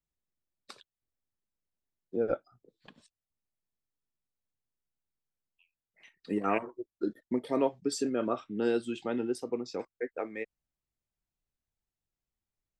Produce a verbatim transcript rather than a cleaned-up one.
Ja, ja, man kann auch ein bisschen mehr machen. Ne? Also ich meine, Lissabon ist ja auch direkt am Meer.